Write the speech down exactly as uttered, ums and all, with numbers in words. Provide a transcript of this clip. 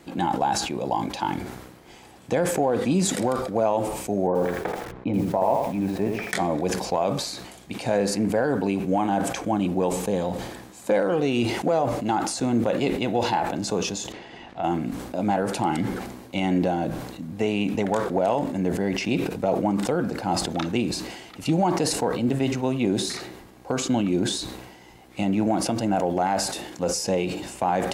not last you a long time. Therefore, these work well for in bulk usage uh, with clubs, because invariably one out of twenty will fail fairly, well, not soon, but it, it will happen. So it's just um, a matter of time. And uh, they, they work well, and they're very cheap, about one-third the cost of one of these. If you want this for individual use, personal use, and you want something that'll last, let's say, five